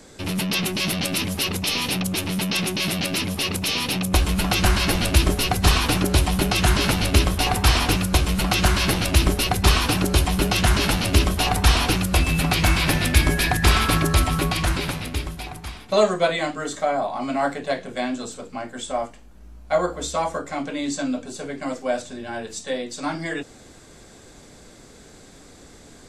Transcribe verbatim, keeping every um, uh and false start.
Hello everybody, I'm Bruce Kyle. I'm an architect evangelist with Microsoft. I work with software companies in the Pacific Northwest of the United States, and I'm here to